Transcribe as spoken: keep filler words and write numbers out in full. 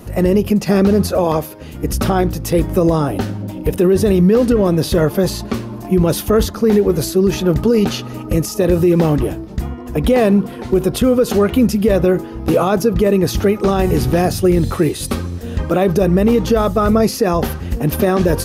and any contaminants off, it's time to tape the line. If there is any mildew on the surface, you must first clean it with a solution of bleach instead of the ammonia. Again, with the two of us working together, the odds of getting a straight line is vastly increased. But I've done many a job by myself and found that